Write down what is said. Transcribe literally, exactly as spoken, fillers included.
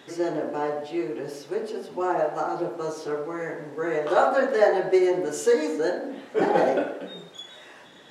Represented by Judas, which is why a lot of us are wearing red, other than it being the season. Hey.